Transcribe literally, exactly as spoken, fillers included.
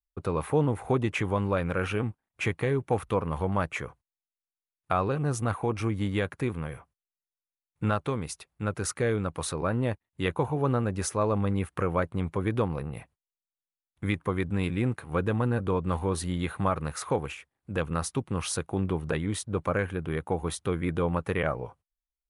По телефону, входячи в онлайн-режим, чекаю повторного матчу. Але не знаходжу її активною. Натомість, натискаю на посилання, якого вона надіслала мені в приватнім повідомленні. Відповідний лінк веде мене до одного з її хмарних сховищ, де в наступну ж секунду вдаюсь до перегляду якогось то відеоматеріалу.